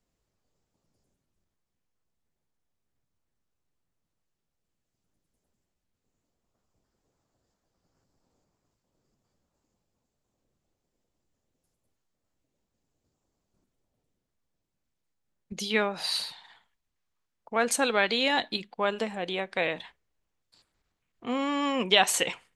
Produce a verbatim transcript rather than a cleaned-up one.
Dios, ¿cuál salvaría y cuál dejaría caer? Mm, ya sé.